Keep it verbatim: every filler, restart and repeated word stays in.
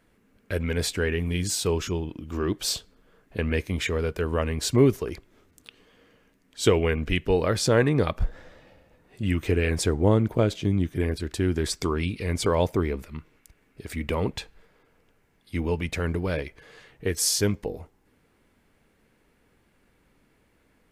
administrating these social groups and making sure that they're running smoothly. So when people are signing up, you could answer one question, you could answer two, there's three, answer all three of them. If you don't, you will be turned away. It's simple.